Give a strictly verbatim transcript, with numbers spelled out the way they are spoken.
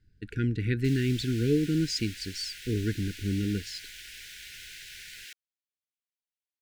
had come to have their names enrolled on the census or written upon the list.